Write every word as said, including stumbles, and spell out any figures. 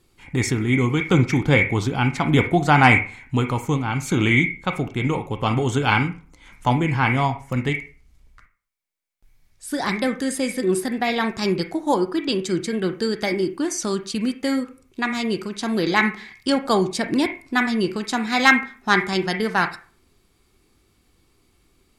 Để xử lý đối với từng chủ thể của dự án trọng điểm quốc gia này mới có phương án xử lý, khắc phục tiến độ của toàn bộ dự án. Phóng viên Hà Nho phân tích. Dự án đầu tư xây dựng sân bay Long Thành được Quốc hội quyết định chủ trương đầu tư tại Nghị quyết số chín mươi tư năm hai nghìn không trăm mười lăm, yêu cầu chậm nhất năm hai nghìn không trăm hai mươi lăm hoàn thành và đưa vào